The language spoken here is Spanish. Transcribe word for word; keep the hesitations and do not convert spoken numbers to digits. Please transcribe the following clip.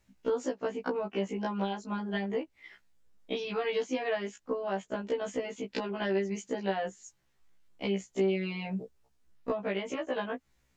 todo se fue así como que haciendo más, más grande. Y bueno, yo sí agradezco bastante, no sé si tú alguna vez viste las este conferencias de la noche.